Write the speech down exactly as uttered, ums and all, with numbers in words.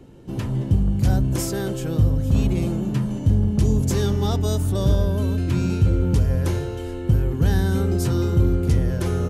Cut the central heating, moved him up a floor. Beware the rental care.